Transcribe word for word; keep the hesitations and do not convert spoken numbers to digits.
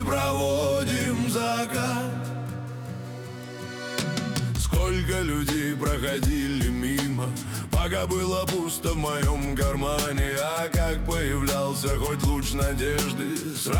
проводим закат. Сколько людей проходили мимо, пока было пусто в моем кармане. А как появлялся хоть луч надежды,